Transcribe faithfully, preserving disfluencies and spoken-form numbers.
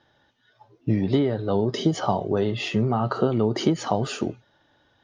羽裂楼梯草为荨麻科楼梯草属。